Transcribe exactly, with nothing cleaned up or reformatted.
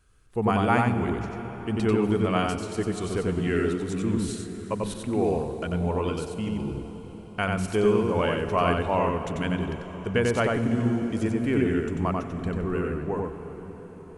For my language, until within the last six or seven years, was loose, obscure, and more or less feeble. And still, though I have tried hard to mend it, the best I can do is inferior to much contemporary work.